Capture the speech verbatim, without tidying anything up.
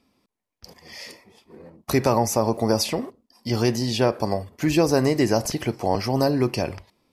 Préparant sa reconversion, il rédigea pendant plusieurs années des articles pour un journal local.